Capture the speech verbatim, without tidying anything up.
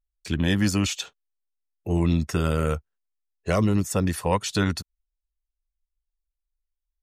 ein bisschen mehr wie sonst. Und äh, ja, wir haben uns dann die Frage gestellt,